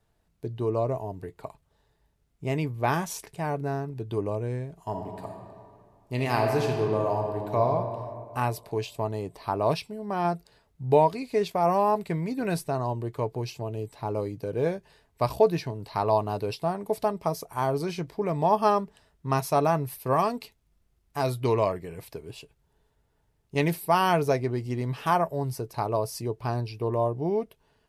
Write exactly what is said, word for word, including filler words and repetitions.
به دلار آمریکا. یعنی وصل کردن به دلار آمریکا. یعنی ارزش دلار آمریکا از پشتوانه طلاش می اومد، باقی کشورها هم که میدونستن آمریکا پشتوانه طلایی داره و خودشون طلا نداشتن، گفتن پس ارزش پول ما هم مثلا فرانک از دلار گرفته بشه. یعنی فرض اگه بگیریم هر اونس طلا سی و پنج دلار بود،